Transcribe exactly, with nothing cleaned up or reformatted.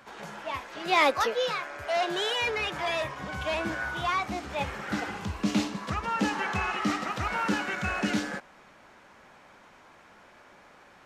Piace. Piace. E lì è una grenziata.